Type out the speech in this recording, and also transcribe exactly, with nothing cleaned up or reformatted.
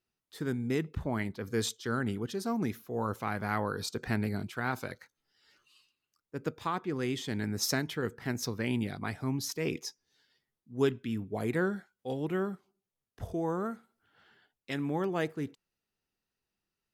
to the midpoint of this journey, which is only four or five hours, depending on traffic, that the population in the center of Pennsylvania, my home state, would be whiter, older, poorer, and more likely